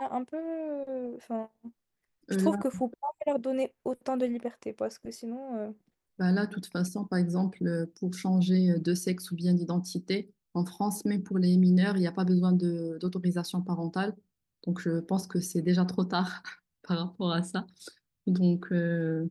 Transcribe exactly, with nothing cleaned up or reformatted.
un peu... Enfin, je trouve Là, qu'il faut pas leur donner autant de liberté parce que sinon... euh, bah là, de toute façon, par exemple, euh, pour changer de sexe ou bien d'identité, en France, même pour les mineurs, il n'y a pas besoin de d'autorisation parentale. Donc, je pense que c'est déjà trop tard par rapport à ça. Donc, euh,